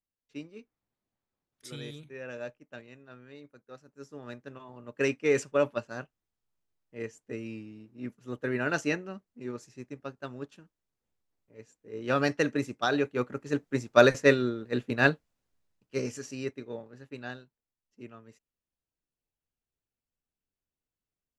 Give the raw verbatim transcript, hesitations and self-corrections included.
Shinji, lo de Sí. este Aragaki también a mí me impactó bastante en su momento, no, no creí que eso fuera a pasar. Este, y, y pues lo terminaron haciendo, y pues sí, sí te impacta mucho. Este, y obviamente el principal, yo, yo creo que es el principal, es el, el final, que ese sí, digo, ese final, sí, no, a mí sí.